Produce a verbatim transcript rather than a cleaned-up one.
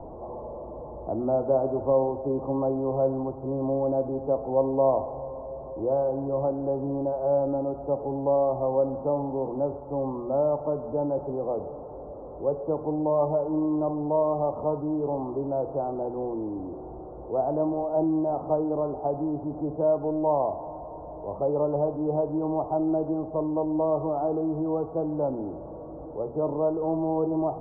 أما بعد فأوصيكم أيها المسلمون بتقوى الله. يا أيها الذين آمنوا اتقوا الله ولتنظر نفس ما قدمت لغد واتقوا الله إن الله خبير بما تعملون. واعلموا أن خير الحديث كتاب الله وخير الهدي هدي محمد صلى الله عليه وسلم وشر الأمور محدثاتها